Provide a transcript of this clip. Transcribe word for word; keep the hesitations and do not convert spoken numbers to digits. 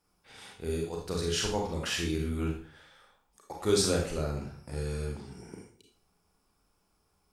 Ott azért sokaknak sérül a közvetlen